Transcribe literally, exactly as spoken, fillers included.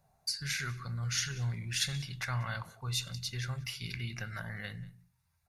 此时可能适用于身体障碍或想节省体力的男人。